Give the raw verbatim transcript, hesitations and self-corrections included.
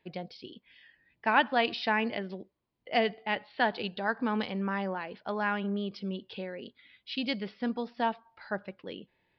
identity. God's light shined as At, at such a dark moment in my life, allowing me to meet Carrie. She did the simple stuff perfectly.